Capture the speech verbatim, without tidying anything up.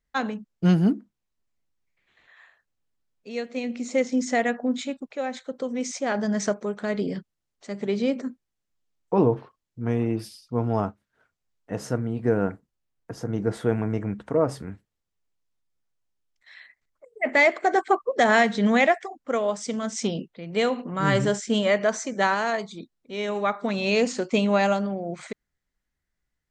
sabe? Uhum. E eu tenho que ser sincera contigo que eu acho que eu tô viciada nessa porcaria. Você acredita? Ô, louco. Mas vamos lá. Essa amiga, essa amiga sua é uma amiga muito próxima? É da época da faculdade, não era tão próxima assim, entendeu? Mas Uhum. assim, é da cidade. Eu a conheço, eu tenho ela no